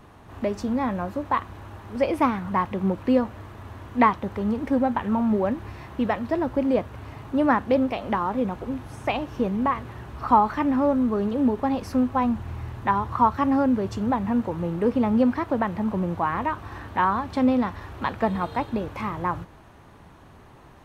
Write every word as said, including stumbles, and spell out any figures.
Đấy chính là nó giúp bạn dễ dàng đạt được mục tiêu, đạt được cái những thứ mà bạn mong muốn, vì bạn rất là quyết liệt. Nhưng mà bên cạnh đó thì nó cũng sẽ khiến bạn khó khăn hơn với những mối quan hệ xung quanh. Đó, khó khăn hơn với chính bản thân của mình, đôi khi là nghiêm khắc với bản thân của mình quá đó. Đó, cho nên là bạn cần học cách để thả lỏng.